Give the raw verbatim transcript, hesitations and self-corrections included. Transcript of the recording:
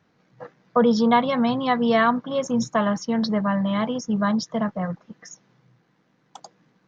Originàriament hi havia àmplies instal·lacions de balnearis i banys terapèutics.